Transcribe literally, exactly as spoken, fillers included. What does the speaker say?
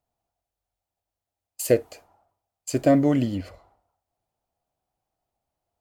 sept. C'est un beau livre.